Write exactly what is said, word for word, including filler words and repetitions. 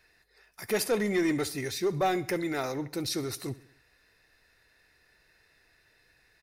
Aquesta línia d'investigació va encaminada a l'obtenció d'estructures